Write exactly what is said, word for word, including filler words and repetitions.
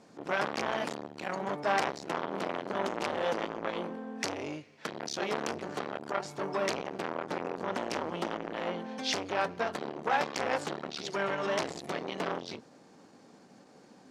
Brown eyes, caramel thighs, long hair, no wedding ring. Hey, I saw you looking from across the way, and now I really wanna know your name. She got the black dress, and she's wearing less when you know she